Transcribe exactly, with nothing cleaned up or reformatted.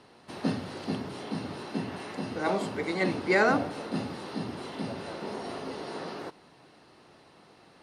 Le damos su pequeña limpiada.